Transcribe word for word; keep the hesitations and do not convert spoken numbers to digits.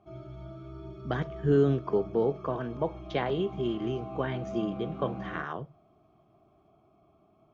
Bát hương của bố con bốc cháy thì liên quan gì đến con Thảo?